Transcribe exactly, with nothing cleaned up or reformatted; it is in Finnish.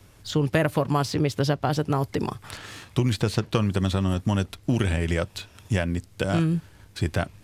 sun performanssi, mistä sä pääset nauttimaan. Tunnistat sä tuon, mitä mä sanoin, että monet urheilijat jännittää mm. sitä